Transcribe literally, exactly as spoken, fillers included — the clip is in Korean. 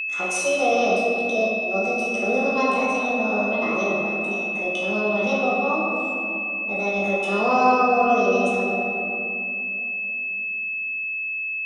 가치를 이렇게 뭐든지 돈으로만 따지는 거는 아닌 것 같아. 그 경험을 해보고 그다음에 그 경험으로 인해서